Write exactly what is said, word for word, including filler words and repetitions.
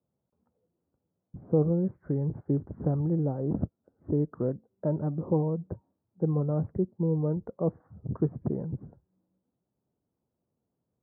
Zoroastrians viewed family life sacred and abhorred the monastic movement of Christians.